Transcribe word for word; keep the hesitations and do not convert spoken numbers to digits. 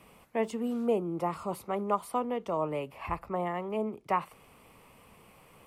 Rydw i'n mynd achos mae'n noson Nadolig ac mae angen dathlu.